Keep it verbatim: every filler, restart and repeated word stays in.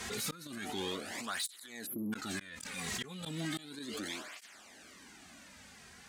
それぞれこう、まあ、出演する中でいろんな問題が出てくる